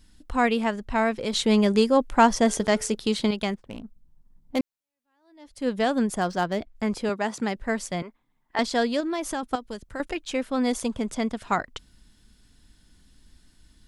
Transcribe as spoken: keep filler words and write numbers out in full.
party have the power of issuing a legal process of execution against me. And if they are vile enough to avail themselves of it, and to arrest my person, I shall yield myself up with perfect cheerfulness and content of heart.